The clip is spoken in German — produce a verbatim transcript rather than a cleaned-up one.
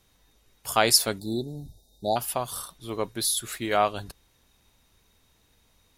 Preis vergeben, mehrfach sogar bis zu vier Jahre hintereinander.